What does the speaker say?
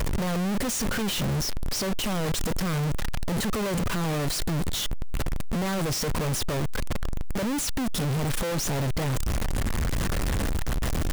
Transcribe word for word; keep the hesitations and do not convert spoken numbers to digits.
Now mucus secretions so charged the tongue and took away the power of speech. Now the sick one spoke, but in speaking had a foresight of death.